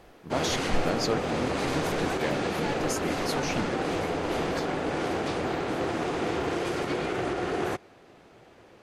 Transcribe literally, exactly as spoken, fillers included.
Waschkinder sollten nur belüftet werden, damit das nicht zu Schienen kommt.